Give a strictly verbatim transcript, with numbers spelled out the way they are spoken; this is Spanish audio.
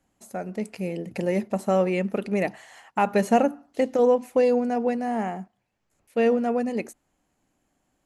Bastante que, que lo hayas pasado bien, porque mira, a pesar de todo fue una buena, fue una buena elección.